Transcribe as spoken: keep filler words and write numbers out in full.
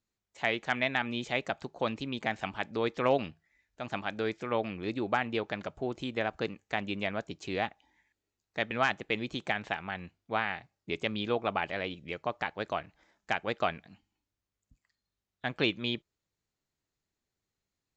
ใช้คำแนะนำนี้ใช้กับทุกคนที่มีการสัมผัสโดยตรงต้องสัมผัสโดยตรงหรืออยู่บ้านเดียวกันกับผู้ที่ได้รับการยืนยันว่าติดเชื้อกลายเป็นว่าอาจจะเป็นวิธีการสามัญว่าเดี๋ยวจะมีโรคระบาดอะไรอีกเดี๋ยวก็กักไว้ก่อนกักไว้ก่อนอังกฤษมี